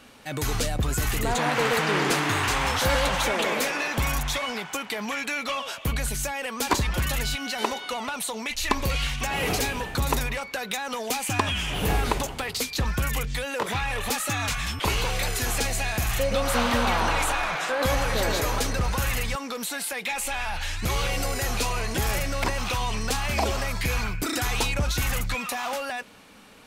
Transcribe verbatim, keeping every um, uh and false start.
예쁘게 물들고 붉은색 사이렌 마치 불타는 심장 묶어 맘속 미친 불 나를 잘못 건드렸다가 노화산 난 폭발 직전 불불 끓는 화의 화산 불꽃 같은 살살 넘사벽의 나이산 꿈을 현실로 만들어버리는 연금술사의 가사 너의 눈엔 돌 나의 눈엔 돔 나의 눈엔 금 다 이루어지는 꿈 타올라